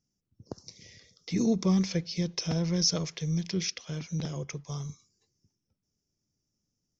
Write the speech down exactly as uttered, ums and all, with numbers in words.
Die U-Bahn verkehrt teilweise auf dem Mittelstreifen der Autobahn.